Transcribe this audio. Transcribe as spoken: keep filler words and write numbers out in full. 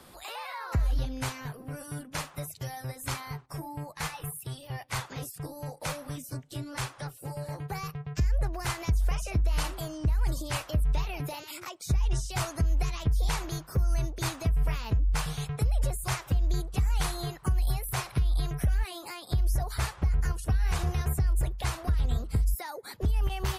I am not rude, but this girl is not cool. I see her at my school, always looking like a fool. But I'm the one that's fresher than, and no one here is better than. I try to show them that I can be cool and be their friend. Then they just laugh and be dying, and on the inside I am crying. I am so hot that I'm frying, now sounds like I'm whining. So, mirror, mirror, mirror.